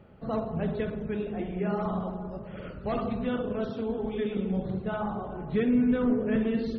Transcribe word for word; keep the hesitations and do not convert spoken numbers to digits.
صفها شف الأيام فقد الرسول المختار جن وإنس